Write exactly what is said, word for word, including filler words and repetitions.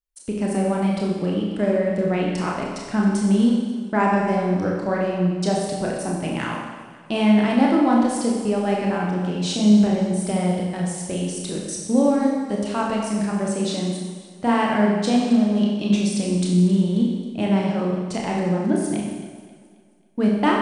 because I wanted to wait for the right topic to come to me rather than recording just to put something out. And I never want this to feel like an obligation, but instead a space to explore the topics and conversations that are genuinely interesting to me, and I hope to everyone listening. With that